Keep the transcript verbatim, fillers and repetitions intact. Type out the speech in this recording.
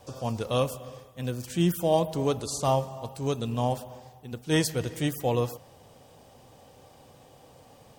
upon the earth, and if the tree fall toward the south or toward the north, in the place where the tree falleth,